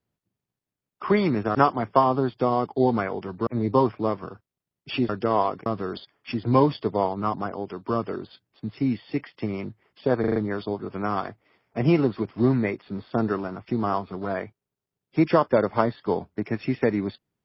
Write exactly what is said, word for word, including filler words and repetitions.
Cream is not my father's dog or my older brother, and we both love her. She's our dog, others. She's most of all not my older brother's, since he's sixteen, seven years older than I, and he lives with roommates in Sunderland a few miles away. He dropped out of high school because he said he was